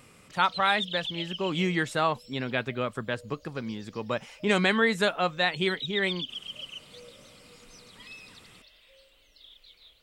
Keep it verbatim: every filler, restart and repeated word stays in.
top prize, best musical. You yourself, you know, got to go up for best book of a musical. But, you know, memories of, of that, hear, hearing